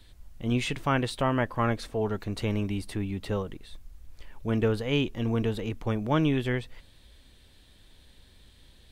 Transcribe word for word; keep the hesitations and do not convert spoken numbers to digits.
and you should find a StarMechronics folder containing these two utilities. Windows eight and Windows eight point one users